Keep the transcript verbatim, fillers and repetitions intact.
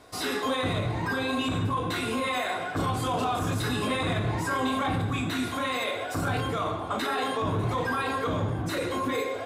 I'm liable, go Michael, take a pic.